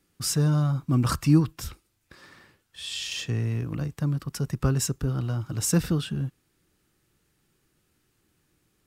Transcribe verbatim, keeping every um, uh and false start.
נושא הממלכתיות, שאולי איתם את רוצה טיפה לספר על, ה, על הספר ש...